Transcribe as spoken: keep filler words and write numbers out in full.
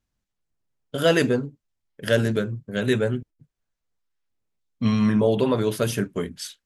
غالبا غالبا غالبا، مم، الموضوع ما بيوصلش لبوينتس.